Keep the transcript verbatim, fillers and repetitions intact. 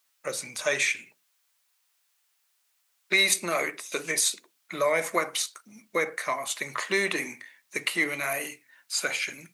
presentation. Please note that this live web, webcast, including the Q and A session,